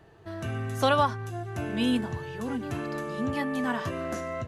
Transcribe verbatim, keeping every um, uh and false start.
それはミーナは夜になると人間になる。